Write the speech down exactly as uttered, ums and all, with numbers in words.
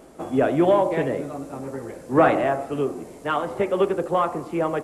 Yeah, you alternate. On, on every race. Right, absolutely. Now let's take a look at the clock and see how much